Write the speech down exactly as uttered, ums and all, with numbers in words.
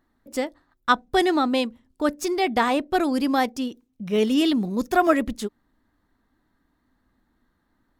അപ്പനും അമ്മയും കൊച്ചിന്റെ ഡയപ്പർ ഊരിമാറ്റി ഗലിയിൽ മൂത്രമൊഴിപ്പിച്ചു.